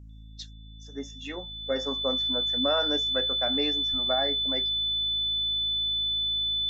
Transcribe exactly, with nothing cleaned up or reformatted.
Você decidiu quais são os planos do final de semana? Se vai tocar mesmo, se não vai? Como é que...